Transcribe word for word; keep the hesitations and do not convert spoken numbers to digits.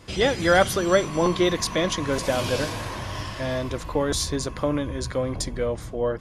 Yeah, you're absolutely right. One gate expansion goes down, Bitter. And of course, his opponent is going to go for